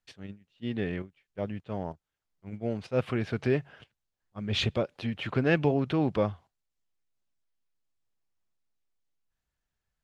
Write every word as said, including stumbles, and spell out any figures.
qui sont inutiles et où tu perds du temps, hein. Donc bon, ça, faut les sauter. Ah, mais je sais pas, tu, tu connais Boruto ou pas?